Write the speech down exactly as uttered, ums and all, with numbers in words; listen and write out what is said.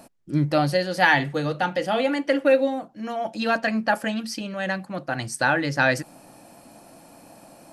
Entonces, o sea, el juego tan pesado, obviamente el juego no iba a treinta frames y no eran como tan estables. A veces